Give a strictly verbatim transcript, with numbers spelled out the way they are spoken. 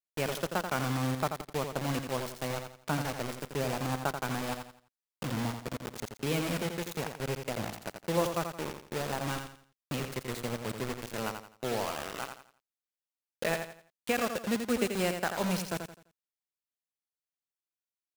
kierrosta takana, noin kaksikymmentä vuotta monipuolista ja kansainvälistä työelämää takana ja viennin ja yrittäjämäistä tulosvastuutyöelämää niin yksityisellä kuin julkisella puolella. Kerrot nyt kuitenkin, että omistat